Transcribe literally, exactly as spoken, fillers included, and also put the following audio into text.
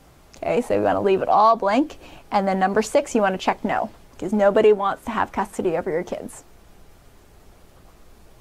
Okay, so we want to leave it all blank. And then number six, you want to check no, because nobody wants to have custody over your kids.